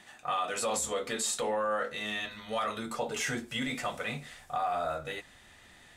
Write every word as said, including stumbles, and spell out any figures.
Uh, there's also a good store in Waterloo called the Truth Beauty Company. Uh, they